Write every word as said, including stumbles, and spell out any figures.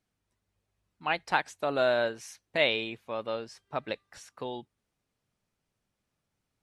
My tax dollars pay for those public school